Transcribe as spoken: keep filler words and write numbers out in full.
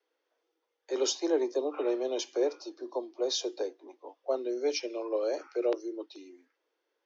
È lo stile ritenuto dai meno esperti più complesso e tecnico, quando invece non lo è per ovvi motivi.